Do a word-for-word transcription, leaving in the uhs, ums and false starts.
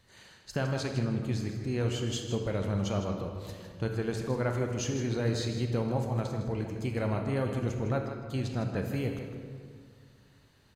Στα μέσα κοινωνικής δικτύωσης το περασμένο Σάββατο. Το εκτελεστικό γραφείο του ΣΥΡΙΖΑ εισηγείται ομόφωνα στην πολιτική γραμματεία ο κ. Πολάκης να τεθεί εκ